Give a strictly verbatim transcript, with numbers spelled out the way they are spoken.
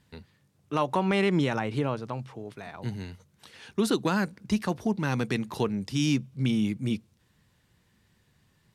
เราก็ไม่ได้มีอะไรที่เราจะต้องพิสูจแล้วรู้สึกว่าที่เขาพูดมามันเป็นคนที่มีมี